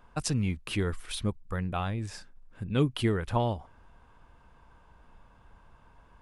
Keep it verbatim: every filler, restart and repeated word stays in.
That's a new cure for smoke-burned eyes. No cure at all.